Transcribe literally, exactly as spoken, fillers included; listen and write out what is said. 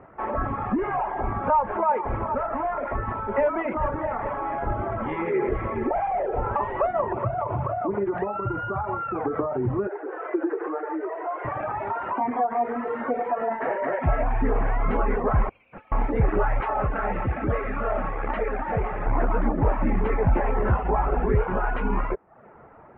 Top flight. That's right. You hear me? Yeah. We need a moment of silence, everybody. Listen to this right here. Money right. Niggas like all night. Ladies love, haters hate. Cause I do what these niggas can't. And I'm wild with my teeth.